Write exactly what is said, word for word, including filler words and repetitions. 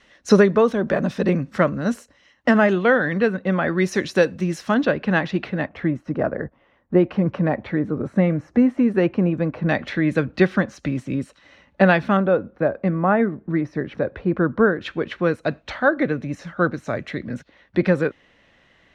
So they both are benefiting from this. And I learned in my research that these fungi can actually connect trees together. They can connect trees of the same species. They can even connect trees of different species. And I found out that in my research that paper birch, which was a target of these herbicide treatments, because it